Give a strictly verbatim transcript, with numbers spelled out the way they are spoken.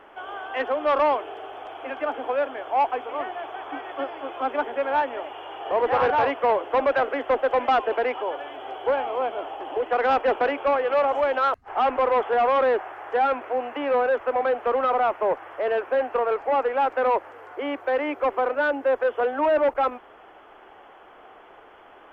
El segundo round. Y no tienes que joderme. Oh, ay, perdón. No tienes que hacerme daño. Vamos a ver, Perico, ¿cómo te has visto este combate, Perico? Bueno, bueno. Muchas gracias, Perico, y enhorabuena. Ambos boxeadores se han fundido en este momento en un abrazo en el centro del cuadrilátero y Perico Fernández es el nuevo campeón.